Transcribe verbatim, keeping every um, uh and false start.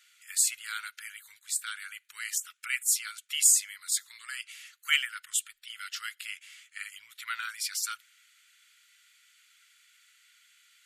eh, siriana per riconquistare Aleppo Est a prezzi altissimi, ma secondo lei quella è la prospettiva, cioè che eh, in ultima analisi Assad